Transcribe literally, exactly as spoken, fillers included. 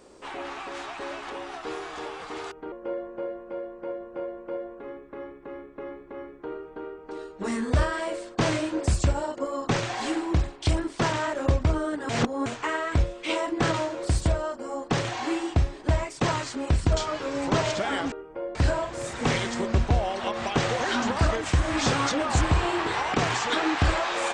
When life brings trouble, you can fight or run away. I have no struggle. Relax, watch me float away. First half. Coasting. With the ball up by four. I'm coasting on a dream. I'm coasting.